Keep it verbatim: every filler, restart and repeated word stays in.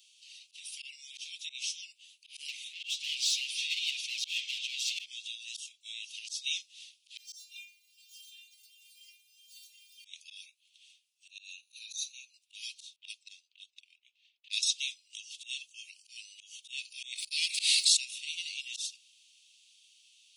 که فرمایشات ایشون در صفحه فضای مجازی مجله زوبای تصنیم تصنیم نقطه قرآن نقطه آی آر صفحه این است.